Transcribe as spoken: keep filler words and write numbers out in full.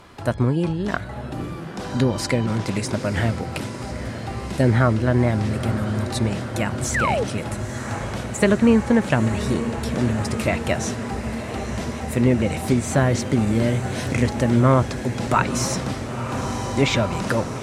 Att må illa, då ska du nog inte lyssna på den här boken. Den handlar nämligen om något som är ganska äckligt. Ställ åtminstone fram en hink om du måste kräkas. För nu blir det fisar, spier, rutten mat och bajs. Nu kör vi igång.